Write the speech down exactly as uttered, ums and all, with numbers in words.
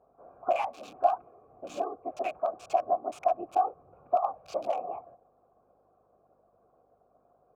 Kojarzysz go? Żółty trójkąt z czarną błyskawicą? To ostrzeżenie.